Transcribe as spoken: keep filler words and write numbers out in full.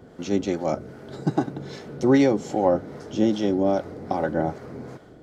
J J Watt. three oh four, J J Watt autograph.